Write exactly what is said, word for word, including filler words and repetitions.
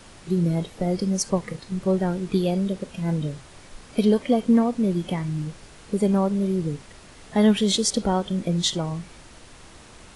Reynard felt in his pocket and pulled out the end of a candle. It looked like an ordinary candle, with an ordinary wick, and it was just about an inch long.